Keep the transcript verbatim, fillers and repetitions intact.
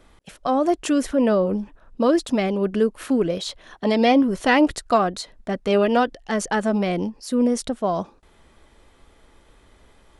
If all the truth were known, most men would look foolish, and the men who thanked God that they were not as other men soonest of all.